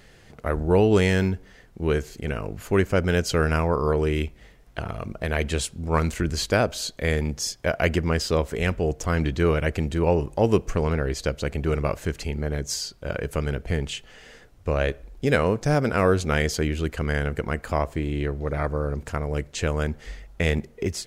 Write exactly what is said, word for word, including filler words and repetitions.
I roll in with, you know, forty-five minutes or an hour early, um, and I just run through the steps, and I give myself ample time to do it. I can do all all the preliminary steps. I can do in about fifteen minutes uh, if I'm in a pinch. But, you know, to have an hour is nice. I usually come in, I've got my coffee or whatever, and I'm kind of like chilling. And it's